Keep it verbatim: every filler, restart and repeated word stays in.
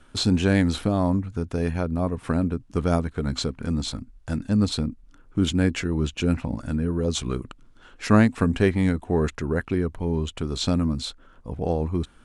Saint James found that they had not a friend at the Vatican except Innocent, and Innocent, whose nature was gentle and irresolute, shrank from taking a course directly opposed to the sentiments of all who